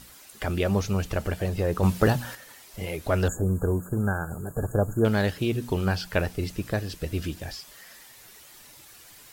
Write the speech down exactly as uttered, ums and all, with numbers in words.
cambiamos nuestra preferencia de compra eh, cuando se introduce una, una tercera opción a elegir con unas características específicas.